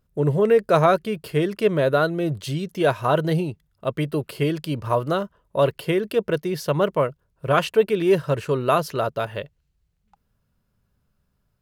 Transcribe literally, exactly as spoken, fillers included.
उन्होंने कहा कि खेल के मैदान में जीत या हार नहीं, अपितु खेल की भावना और खेल के प्रति समर्पण राष्ट्र के लिए हर्षोल्लास लाता है।